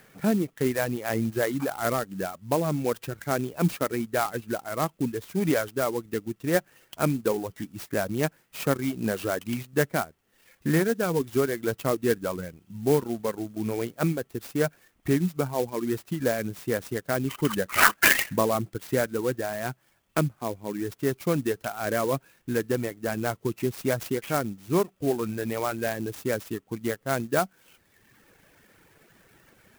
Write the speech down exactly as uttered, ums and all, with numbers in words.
کانی قەیرانی ئاینزایی لە عێراقدا، بەڵام وەرچەرخانی ئەم شەڕی داعش لە عێراق و لە سووریاشدا وەک دەگوترێ ئەم دەوڵەتی ئیسلامیە شەڕی نەژادیش دەکات. لێرەدا وەک زۆرێک لە چاودێر دەڵێن بۆ ڕوبەڕووبوونەوەی ئەم مەترسیە پێویست بە هاوهەڵوێستی لایەنە سیاسیەکانی کوردەکان، بەڵام پرسیار لەوەدایە ئەم هاوهەڵوێستیە چۆن دێتە ئاراوە لە دەمێکدا ناکۆچێ سیاسیەکان زۆر قوڵن لە نێوان لایەنە سیاسی کوردیەکاندا